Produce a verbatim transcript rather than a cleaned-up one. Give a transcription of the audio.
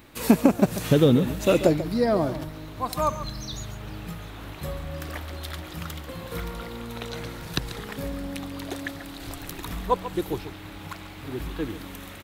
Ça donne, hein? Ça attaque bien, ouais. Hop, décroché. Il est très bien.